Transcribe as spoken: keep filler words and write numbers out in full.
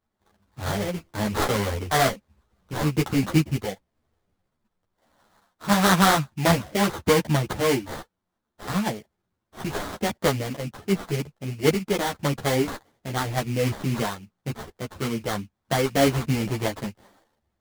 I'm ready. I'm so ready. Alright, if we get these two people. Ha ha ha, my horse broke my toes. Hi. She stepped on them and twisted and wouldn't get off my toes, and I have no shoes on. It's, it's really dumb. That, that is just me interjection.